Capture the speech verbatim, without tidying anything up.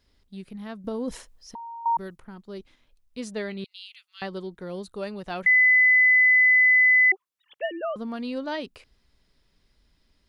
You can have both, said Bird promptly. Is there any need of my little girls going without all the money you like?